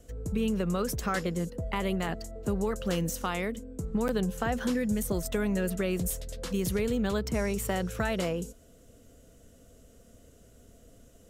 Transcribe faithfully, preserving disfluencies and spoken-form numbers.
being the most targeted, adding that the warplanes fired more than five hundred missiles during those raids, the Israeli military said Friday.